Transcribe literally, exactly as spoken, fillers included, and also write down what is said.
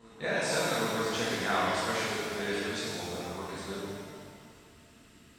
Yeah, it's definitely worth checking out, especially if it is reasonable and the work is good.